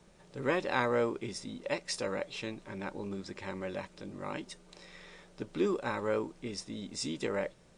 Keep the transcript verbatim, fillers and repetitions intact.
The red arrow is the X direction, and that will move the camera left and right. The blue arrow is the Z direction,